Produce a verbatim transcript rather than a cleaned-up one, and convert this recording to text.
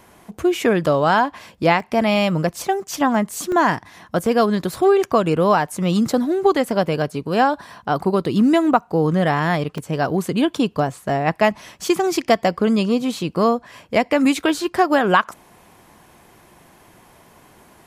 풀숄더와 약간의 뭔가 치렁치렁한 치마. 어, 제가 오늘 또 소일거리로 아침에 인천 홍보대사가 돼가지고요. 어, 그것도 임명받고 오느라 이렇게 제가 옷을 이렇게 입고 왔어요. 약간 시상식 같다 그런 얘기 해주시고 약간 뮤지컬 시카고의 락